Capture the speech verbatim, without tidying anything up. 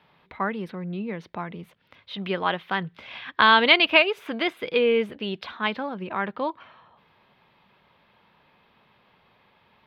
parties or New Year's parties. Should be a lot of fun. Um, in any case, this is the title of the article.